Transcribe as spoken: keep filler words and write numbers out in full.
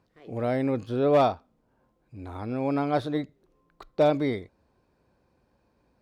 俺の図は何を流しに食ったんび。